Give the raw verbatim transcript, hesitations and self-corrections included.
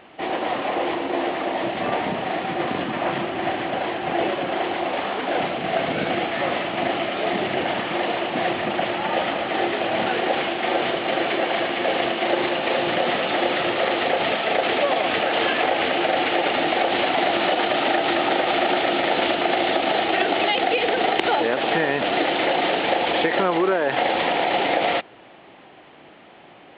Jasně, všechno bude.